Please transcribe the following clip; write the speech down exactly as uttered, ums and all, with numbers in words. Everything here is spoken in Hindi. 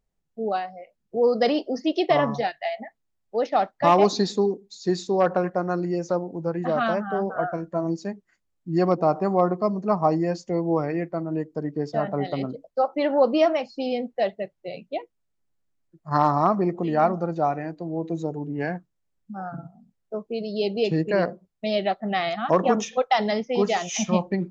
हुआ है, वो उधर ही उसी की तरफ हाँ जाता है ना, वो हाँ, शॉर्टकट है। वो शिशु शिशु अटल टनल ये सब उधर ही हाँ जाता है, हाँ तो हाँ। अटल टनल से ये बताते हैं वर्ल्ड का मतलब हाईएस्ट वो है ये टनल एक तरीके से, अटल टनल है, टनल। तो फिर वो भी हम एक्सपीरियंस कर सकते हैं क्या? हाँ हाँ बिल्कुल यार, उधर जा रहे हैं तो वो तो जरूरी है। हाँ, तो फिर ये भी ठीक है। एक्सपीरियंस में रखना है हाँ, और कि कुछ हमको टनल से ही कुछ जाना है। शॉपिंग